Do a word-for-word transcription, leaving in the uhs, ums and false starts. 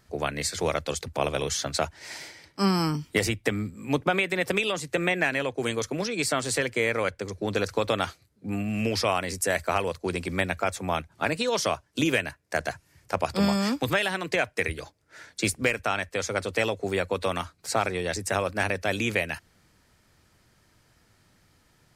kuvan niissä suoratoistopalveluissansa. Mm. Ja sitten, mutta mä mietin, että milloin sitten mennään elokuviin, koska musiikissa on se selkeä ero, että kun kuuntelet kotona musaa, niin sit sä ehkä haluat kuitenkin mennä katsomaan ainakin osa livenä tätä tapahtumaa. Mm. Mutta meillähän on teatteri jo. Siis vertaan, että jos sä katsot elokuvia kotona, sarjoja, sit sä haluat nähdä jotain livenä.